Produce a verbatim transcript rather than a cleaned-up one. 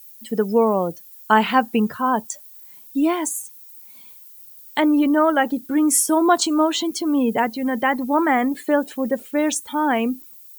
to the world. I have been caught. Yes. And, you know, like it brings so much emotion to me that, you know, that woman felt for the first time